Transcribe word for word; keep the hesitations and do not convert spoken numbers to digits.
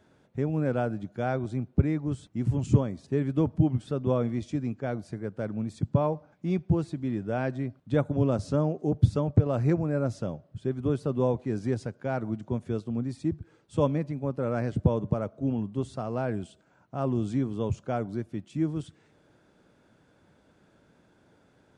remunerada de cargos, empregos e funções, servidor público estadual investido em cargo de secretário municipal e impossibilidade de acumulação, opção pela remuneração. O servidor estadual que exerça cargo de confiança do município somente encontrará respaldo para acúmulo dos salários alusivos aos cargos efetivos